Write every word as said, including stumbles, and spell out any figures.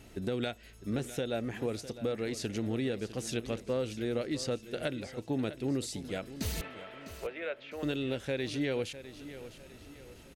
الدولة مثل محور استقبال رئيس الجمهورية بقصر قرطاج لرئيسة الحكومة التونسية. وزيرة الشؤون الخارجية